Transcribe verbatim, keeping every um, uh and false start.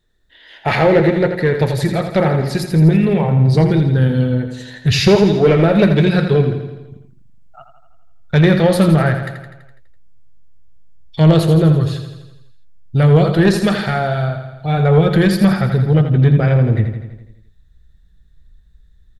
هحاول اجيب لك تفاصيل اكتر عن السيستم منه وعن نظام ال- الشغل، ولما اقابلك بالليل هديهم لك. خليني اتواصل معاك. خلاص وانا موافق. لو وقته يسمح ه... آه، لو وقته يسمح هجيبه لك بالليل معايا وانا جاي.